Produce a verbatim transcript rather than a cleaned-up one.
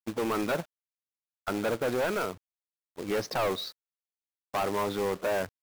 तुम अंदर अंदर का जो है ना गेस्ट हाउस फार्म हाउस जो होता है